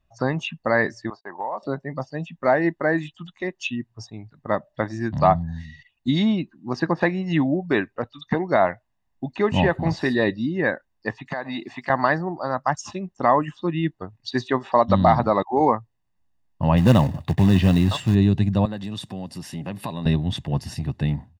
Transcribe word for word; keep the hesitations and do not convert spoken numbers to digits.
bastante praia, se você gosta, né, tem bastante praia e praia de tudo que é tipo, assim, pra, pra visitar. Hum. E você consegue ir de Uber pra tudo que é lugar. O que eu te Nossa. aconselharia é ficar, ficar mais no, na parte central de Floripa. Não sei se você já ouviu falar da hum. Barra da Lagoa. Não, ainda não. Tô planejando isso não. e aí eu tenho que dar uma olhadinha nos pontos, assim. Vai me falando aí alguns pontos, assim, que eu tenho.